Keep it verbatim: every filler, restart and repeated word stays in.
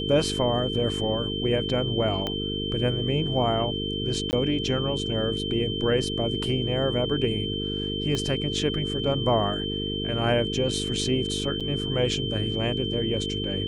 Thus far, therefore, we have done well, but in the meanwhile, this doughty general's nerves being embraced by the keen air of Aberdeen, he has taken shipping for Dunbar, and I have just received certain information that he landed there yesterday.